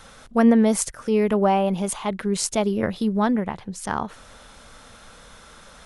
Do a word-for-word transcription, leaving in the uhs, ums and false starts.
When the mist cleared away and his head grew steadier, he wondered at himself.